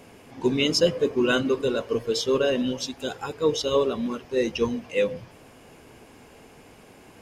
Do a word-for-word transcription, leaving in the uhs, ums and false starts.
Comienza especulando que la profesora de música ha causado la muerte de Young-eon.